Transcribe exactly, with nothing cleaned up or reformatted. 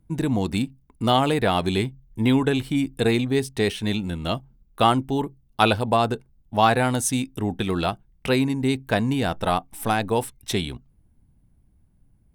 നരേന്ദ്രമോദി നാളെ രാവിലെ ന്യൂഡൽഹി റെയിൽവേ സ്റ്റേഷനിൽ നിന്ന് കാൺപൂർ, അലഹബാദ്, വാരാണസി റൂട്ടിലുള്ള ട്രെയിനിന്റെ കന്നി യാത്ര ഫ്ലാഗ് ഓഫ് ചെയ്യും.